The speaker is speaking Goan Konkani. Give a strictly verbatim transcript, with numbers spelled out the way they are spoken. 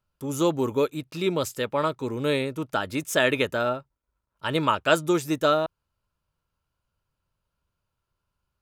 तुजो भुरगो इतलीं मस्तेपणां करूनय तूं ताजीच सायड घेता? आनी म्हाकाच दोश दिता?